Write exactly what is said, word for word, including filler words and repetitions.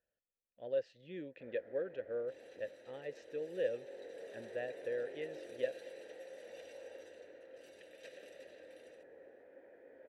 unless you can get word to her that I still live and that there is yet